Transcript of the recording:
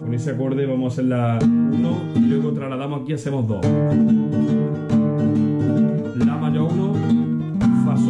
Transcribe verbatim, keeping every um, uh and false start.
Con ese acorde vamos a hacer la uno y luego trasladamos aquí, hacemos dos. La mayor uno, fa sol.